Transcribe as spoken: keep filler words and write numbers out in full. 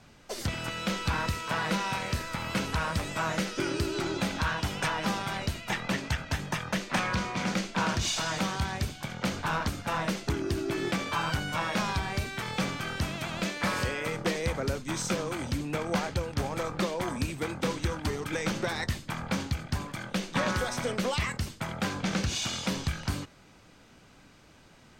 I love you so, you know I don't wanna go, even though you're real laid back. You're dressed in black.